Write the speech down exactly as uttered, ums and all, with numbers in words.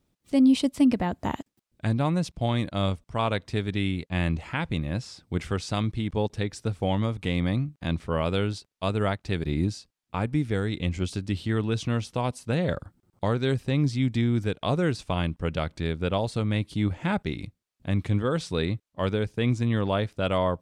then you should think about that. And on this point of productivity and happiness, which for some people takes the form of gaming and for others, other activities, I'd be very interested to hear listeners' thoughts there. Are there things you do that others find productive that also make you happy? And conversely, are there things in your life that are